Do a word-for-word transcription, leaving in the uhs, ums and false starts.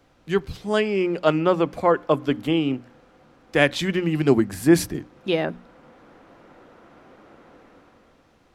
you're playing another part of the game that you didn't even know existed. Yeah.